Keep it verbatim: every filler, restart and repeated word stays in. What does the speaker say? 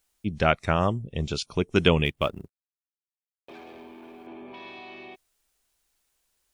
dot com and just click the donate button.